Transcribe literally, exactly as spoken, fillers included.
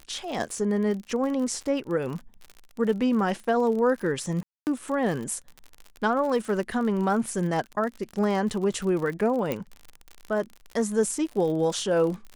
chance in an adjoining stateroom were to be my fellow workers and two friends, not only for the coming months in that Arctic land to which we were going, but, as the sequel will show,